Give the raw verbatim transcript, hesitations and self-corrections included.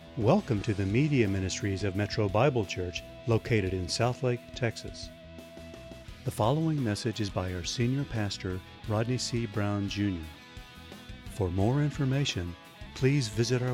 Welcome to the Media Ministries of Metro Bible Church, located in Southlake, Texas. The following message is by our senior pastor, Rodney C. Brown, Junior For more information, please visit our